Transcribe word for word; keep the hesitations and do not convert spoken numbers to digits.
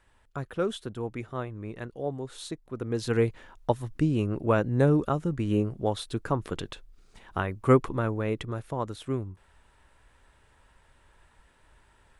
I closed the door behind me, and almost sick with the misery of a being where no other being was to comfort it, I groped my way to my father's room.